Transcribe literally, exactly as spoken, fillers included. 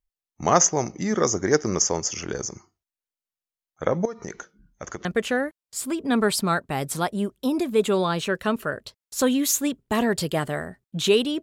маслом и разогретым на солнце железом. Работник, от которого... Temperature, Sleep Number smart beds let you individualize your comfort, so you sleep better together. J D